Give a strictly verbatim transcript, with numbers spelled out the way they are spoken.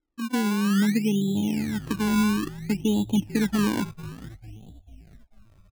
الماجد الفدواني فظيع، تمثيله حلو أوي.